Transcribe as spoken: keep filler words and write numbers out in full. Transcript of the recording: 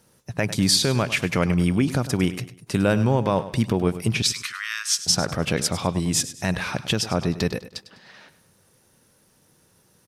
Thank you so much for joining me week after week to learn more about people with interesting careers, side projects or hobbies, and just how they did it.